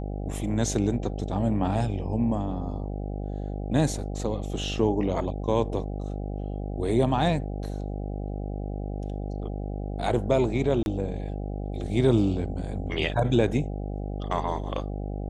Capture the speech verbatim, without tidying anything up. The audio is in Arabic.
وفي الناس اللي انت بتتعامل معاها اللي هم ناسك، سواء في الشغل، علاقاتك، وهي معاك. عارف بقى الغيرة ال- الغيرة ال- يعني الهبلة دي اه